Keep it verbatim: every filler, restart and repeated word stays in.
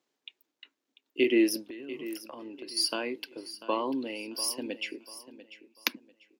It is built on the site of Balmain Cemetery.